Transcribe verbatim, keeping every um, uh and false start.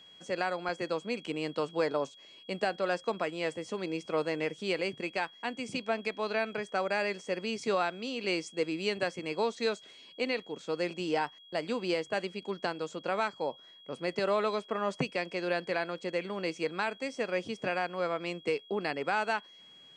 cancelaron más de dos mil quinientos vuelos. En tanto, las compañías de suministro de energía eléctrica anticipan que podrán restaurar el servicio a miles de viviendas y negocios en el curso del día. La lluvia está dificultando su trabajo. Los meteorólogos pronostican que durante la noche del lunes y el martes se registrará nuevamente una nevada